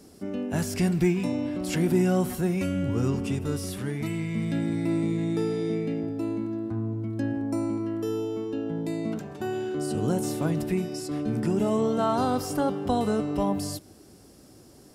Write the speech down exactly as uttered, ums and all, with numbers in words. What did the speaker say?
As can be, trivial thing will keep us free. So let's find peace in good old love, stop all the bombs.